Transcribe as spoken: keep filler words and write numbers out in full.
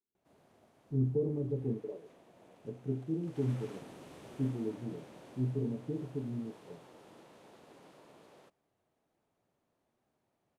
Informes de control, estructura i components, tipologia, informació que subministra.